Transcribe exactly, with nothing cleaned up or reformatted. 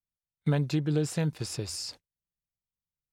Mandibular symphysis.